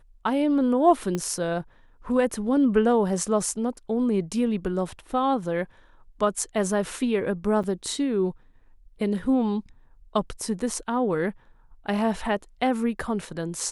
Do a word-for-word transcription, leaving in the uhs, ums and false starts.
I am an orphan, sir, who at one blow has lost not only a dearly beloved father, but, as I fear, a brother too, in whom, up to this hour, I have had every confidence.